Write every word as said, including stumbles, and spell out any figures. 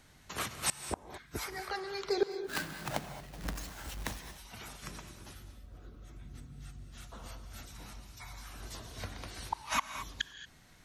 背中濡れてる。